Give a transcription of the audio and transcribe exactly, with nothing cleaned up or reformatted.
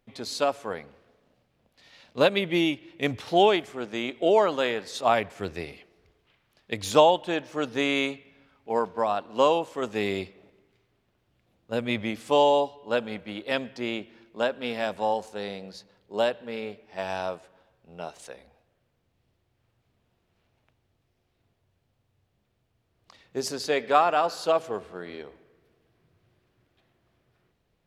to suffering. Let me be employed for thee, or laid aside for thee, exalted for thee, or brought low for thee. Let me be full, let me be empty, let me have all things, let me have nothing. Is to say, God, I'll suffer for you.